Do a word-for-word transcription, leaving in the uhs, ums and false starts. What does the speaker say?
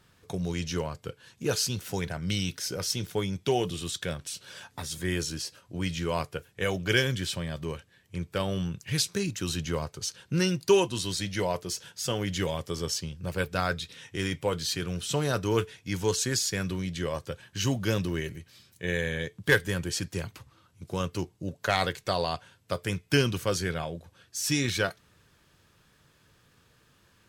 como idiota. E assim foi na Mix, assim foi em todos os cantos. Às vezes, o idiota é o grande sonhador. Então, respeite os idiotas. Nem todos os idiotas são idiotas assim. Na verdade, ele pode ser um sonhador e você sendo um idiota, julgando ele, é, perdendo esse tempo. Enquanto o cara que está lá está tentando fazer algo. Seja